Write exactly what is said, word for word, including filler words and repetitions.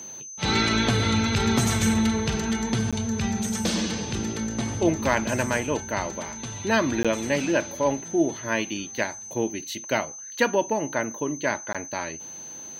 องค์การอนามัยโลกกล่าวว่าน้ำเหลืองในเลือดของผู้หายดีจากโควิด สิบเก้า จะบ่ป้องกันคนจากการตาย